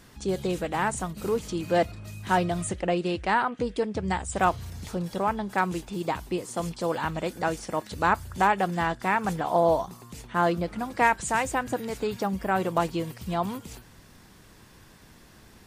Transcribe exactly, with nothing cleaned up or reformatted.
ជាទេវតាសង្គ្រោះជីវិតហើយនឹងសេចក្តីរាយការណ៍អំពីជនចំណាក់ស្រុកធុញទ្រាន់នឹងកម្មវិធីដាក់ពាក្យសុំចូលអាមេរិកដោយស្របច្បាប់ដែលដំណើរការមិនល្អហើយនៅក្នុងការផ្សាយសាមសិបនាទីចុងក្រោយរបស់យើងខ្ញុំ